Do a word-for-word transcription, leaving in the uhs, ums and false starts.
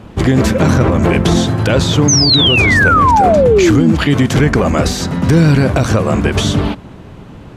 გენთ ახალ ამბებს და სომმუდებაძესთან ერთად. ჩვენ ვყიდით რეკლამას და არა ახალ ამბებს.